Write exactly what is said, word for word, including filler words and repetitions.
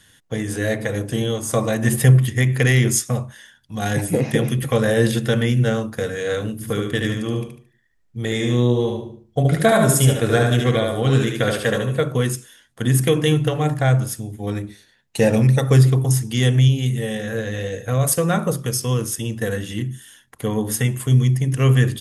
Pois é, cara, eu tenho saudade desse tempo de recreio só, mas no tempo de colégio também não, cara. É um, foi um período meio complicado, assim, apesar de eu jogar vôlei ali, que eu acho que era a única coisa. Por isso que eu tenho tão marcado, assim, o vôlei, que era a única coisa que eu conseguia me eh, relacionar com as pessoas, assim, interagir, porque eu sempre fui muito introvertido.